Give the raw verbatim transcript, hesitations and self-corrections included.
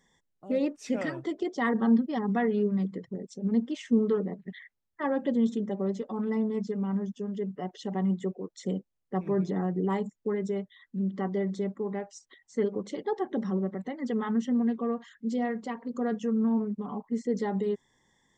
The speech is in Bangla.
এই আচ্ছা। সেখান থেকে চার বান্ধবী আবার রিউনাইটেড হয়েছে, মানে কি সুন্দর ব্যাপার। আরো একটা জিনিস চিন্তা করে যে অনলাইনে যে মানুষজন যে ব্যবসা বাণিজ্য করছে, হুম তারপর হুম। যা লাইভ করে যে উম, তাদের যে প্রোডাক্টস সেল করছে, এটাও তো একটা ভালো ব্যাপার, তাই না? যে মানুষের মনে করো যে আর চাকরি করার জন্য অফিসে যাবে